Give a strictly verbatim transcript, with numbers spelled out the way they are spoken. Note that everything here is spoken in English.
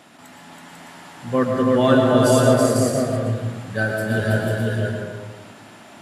But the ball was that he had.